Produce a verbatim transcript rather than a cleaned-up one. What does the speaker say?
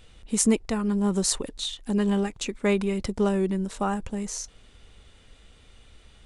He snicked down another switch, and an electric radiator glowed in the fireplace.